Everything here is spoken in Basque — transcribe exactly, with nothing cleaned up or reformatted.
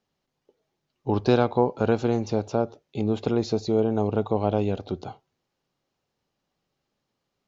Urterako erreferentziatzat industrializazioaren aurreko garaia hartuta.